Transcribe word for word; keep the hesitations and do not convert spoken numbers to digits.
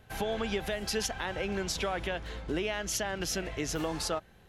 Former Juventus and England striker Lianne Sanderson is alongside.